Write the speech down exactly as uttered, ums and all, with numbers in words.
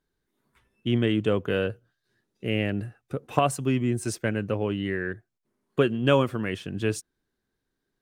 Ime Udoka and possibly being suspended the whole year, but no information. Just